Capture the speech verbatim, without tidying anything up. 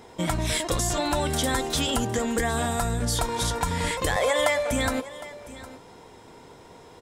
con su muchachita en brazos, nadie le tiene.